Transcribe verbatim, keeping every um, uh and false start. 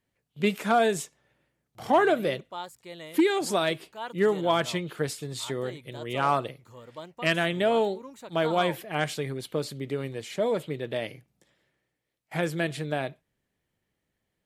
because part of it feels like you're watching Kristen Stewart in reality. And I know my wife, Ashley, who was supposed to be doing this show with me today, has mentioned that